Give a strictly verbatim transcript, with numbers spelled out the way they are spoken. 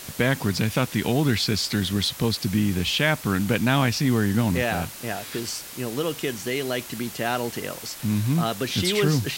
backwards. I thought the older sisters were supposed to be the chaperone, but now I see where you're going yeah, with that. Yeah, yeah, because, you know, little kids, they like to be tattletales. Mm-hmm. Uh, but she It's was true.